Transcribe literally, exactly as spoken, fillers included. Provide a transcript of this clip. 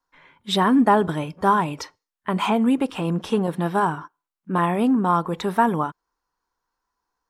Jeanne d'Albret died, and Henry became King of Navarre, marrying Margaret of Valois.